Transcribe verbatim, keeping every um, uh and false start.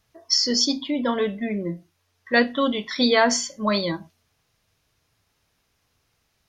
Se situe dans le Dune, plateau du Trias moyen.